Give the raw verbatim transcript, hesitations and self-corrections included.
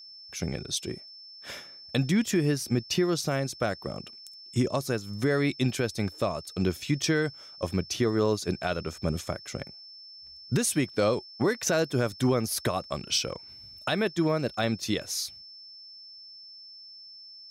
industry. And due to his material science background, he also has very interesting thoughts on the future of materials in additive manufacturing. This week, though, we're excited to have Duan Scott on the show. I met Duan at I M T S.